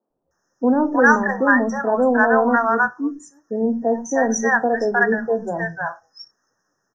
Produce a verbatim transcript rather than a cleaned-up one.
Un altra imatge mostrava una dona tutsi fent un sexe amb tres paracaigudistes verds.